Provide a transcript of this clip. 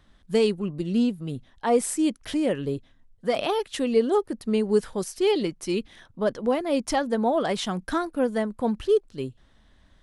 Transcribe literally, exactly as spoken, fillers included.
They will believe me. I see it clearly. They actually look at me with hostility, but when I tell them all, I shall conquer them completely.